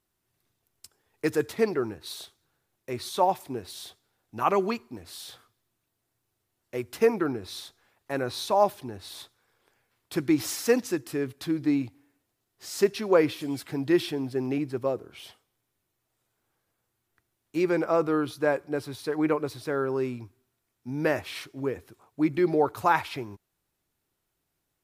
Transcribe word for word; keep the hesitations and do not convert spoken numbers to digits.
It's a tenderness, a softness, not a weakness. A tenderness and a softness to be sensitive to the situations, conditions, and needs of others. Even others that necessar- we don't necessarily mesh with. We do more clashing.